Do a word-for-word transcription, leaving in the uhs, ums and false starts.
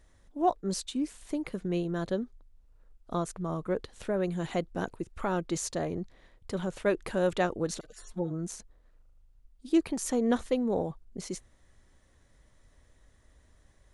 "What must you think of me, madam?" asked Margaret, throwing her head back with proud disdain, till her throat curved outwards like a swan's. "You can say nothing more, Missus